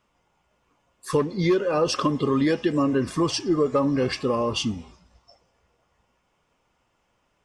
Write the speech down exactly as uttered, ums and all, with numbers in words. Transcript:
Von ihr aus kontrollierte man den Flussübergang der Straßen.